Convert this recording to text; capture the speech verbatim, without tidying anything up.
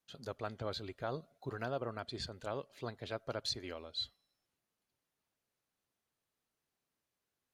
De planta basilical, coronada per un absis central flanquejat per absidioles.